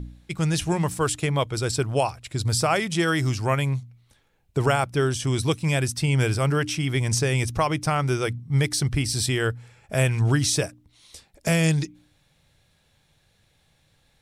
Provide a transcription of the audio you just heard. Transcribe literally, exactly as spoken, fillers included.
When this rumor first came up, as I said, watch, because Masai Ujiri, who's running the Raptors, who is looking at his team that is underachieving and saying it's probably time to like mix some pieces here and reset. And